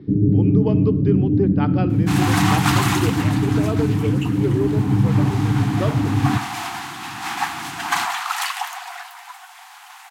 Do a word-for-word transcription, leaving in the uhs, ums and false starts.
বন্ধু বান্ধবদের মধ্যে টাকার লেনদেনের মাধ্যমগুলো এত তাড়াতাড়ি জনপ্রিয় হয়ে গেছে সেটা কিন্তু